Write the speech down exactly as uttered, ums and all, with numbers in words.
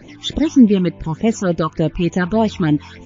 Sprechen wir mit Professor Doktor Peter Borchmann,